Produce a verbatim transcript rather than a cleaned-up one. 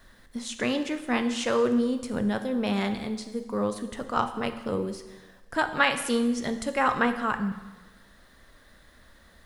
The stranger friend showed me to another man and to the girls, who took off my clothes, cut my seams, and took out my cotton.